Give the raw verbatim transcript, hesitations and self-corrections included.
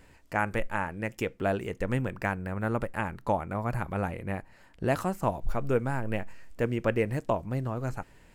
การไปอ่านเนี่ยเก็บรายละเอียดจะไม่เหมือนกันนะเพราะนั้นเราไปอ่านก่อนนะว่าเขาถามอะไรเนี่ยและข้อสอบครับโดยมากเนี่ยจะมีประเด็นให้ตอบไม่น้อยกว่า